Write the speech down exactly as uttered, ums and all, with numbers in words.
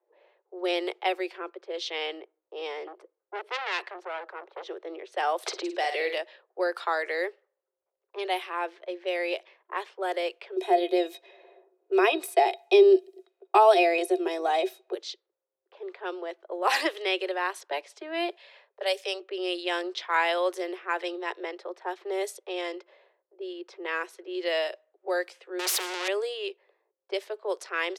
win every competition, and within that comes a lot of competition within yourself to do better, to work harder. And I have a very athletic, competitive mindset in all areas of my life, which can come with a lot of negative aspects to it. But I think being a young child and having that mental toughness and the tenacity to work through some really difficult times